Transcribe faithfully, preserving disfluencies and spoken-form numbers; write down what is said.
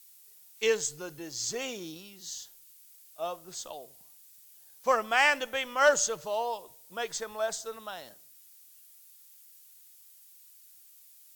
is the disease of the soul. For a man to be merciful makes him less than a man.